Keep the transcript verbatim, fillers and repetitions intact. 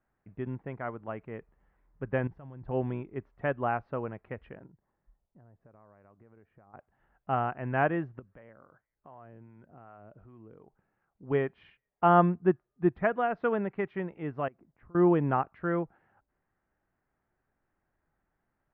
I didn't think I would like it, but then someone told me it's Ted Lasso in a kitchen, and I said, all right, I'll give it a shot. Uh, and that is The Bear on uh, Hulu, which um, the the Ted Lasso in the kitchen is like true and not true.